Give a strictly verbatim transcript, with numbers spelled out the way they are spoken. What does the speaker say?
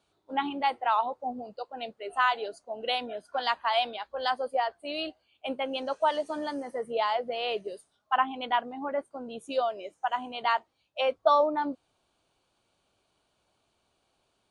una agenda de trabajo conjunto con empresarios, con gremios, con la academia, con la sociedad civil, entendiendo cuáles son las necesidades de ellos para generar mejores condiciones, para generar eh, todo una